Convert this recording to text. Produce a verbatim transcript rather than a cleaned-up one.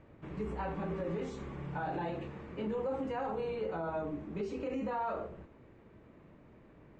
Disadvantages, uh, like in Durga Puja, we um, basically the